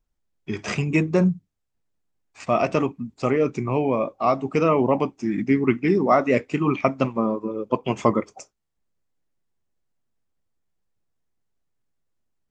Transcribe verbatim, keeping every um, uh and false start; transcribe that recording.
تخين جدا. فقتله بطريقة إن هو قعده كده وربط إيديه ورجليه وقعد يأكله لحد ما بطنه انفجرت.